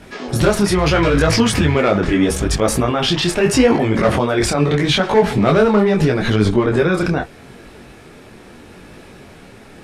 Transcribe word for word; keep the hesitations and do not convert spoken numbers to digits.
Здравствуйте, уважаемые радиослушатели, мы рады приветствовать вас на нашей частоте. У микрофона Александр Гришаков. На данный момент я нахожусь в городе Резекне.